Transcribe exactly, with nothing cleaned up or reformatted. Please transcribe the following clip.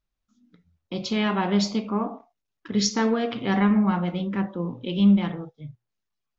Etxea babesteko, kristauek erramua bedeinkatu egin behar dute.